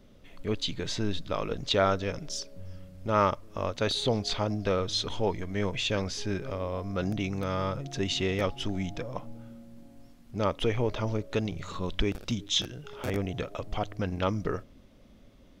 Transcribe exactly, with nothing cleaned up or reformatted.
有几个是老人家这样子。那呃，在送餐的时候有没有像是呃门铃啊这些要注意的哦？那最后他会跟你核对地址，还有你的 apartment number。